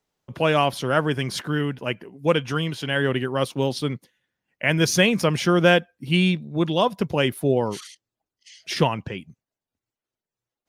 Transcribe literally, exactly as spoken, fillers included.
the playoffs are everything screwed. Like, what a dream scenario to get Russ Wilson. And the Saints, I'm sure that he would love to play for Sean Payton.